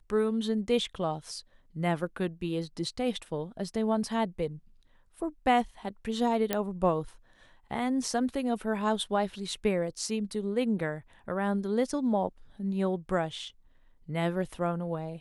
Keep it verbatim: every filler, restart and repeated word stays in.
brooms and dishcloths never could be as distasteful as they once had been, for Beth had presided over both, and something of her housewifely spirit seemed to linger around the little mop and the old brush, never thrown away.